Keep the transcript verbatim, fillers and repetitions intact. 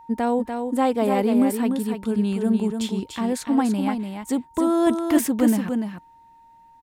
दाव जायगायारि मोसागिरिफोरनि रोंगौथि आरो समायनाया जोबोद गोसो बोनो हाथाव।